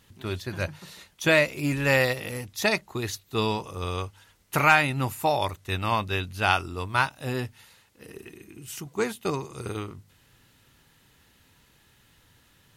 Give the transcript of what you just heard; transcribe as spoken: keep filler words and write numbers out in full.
eccetera. Cioè il, c'è questo uh, traino forte, no, del giallo, ma eh, eh, su questo eh,